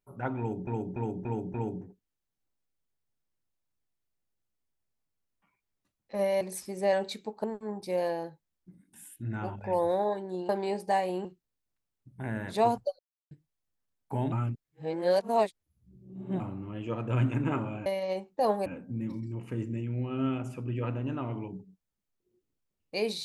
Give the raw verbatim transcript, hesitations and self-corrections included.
Da Globo, Globo, Globo, Globo, Globo. É, eles fizeram tipo Cândia, o Não, Clone, Caminhos da Índia, é, pô, Jordânia, como? Renan Rocha. Não, não é Jordânia, não. É, É, então, é, nem- não fez nenhuma sobre Jordânia, não, a Globo. Egito.